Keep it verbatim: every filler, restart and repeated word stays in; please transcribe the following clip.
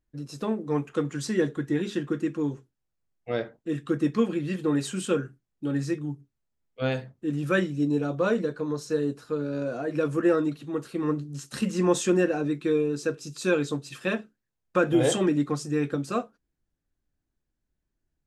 Les Titans, quand- comme tu le sais, il y a le côté riche et le côté pauvre. Ouais, Et le côté pauvre, ils vivent dans les sous-sols, dans les égouts. ouais, Et Levi, il est né là-bas, il a commencé à être. Euh, il a volé un équipement trimen- tridimensionnel avec euh, sa petite sœur et son petit frère. Pas de sang, ouais. mais il est considéré comme ça.